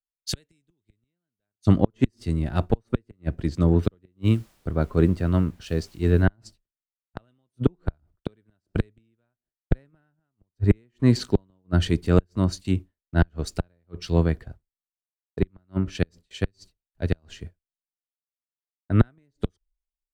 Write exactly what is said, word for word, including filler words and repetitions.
Svätý Duch je nielen darcom očistenia a posvätenia pri znovuzrodení, prvá Korinťanom šesť jedenásť, ale moc Ducha, ktorý v nás prebýva, premáha moc hriešnych sklonov našej telesnosti, nášho starého človeka. Rímanom šesť šesť a ďalšie. A namiesto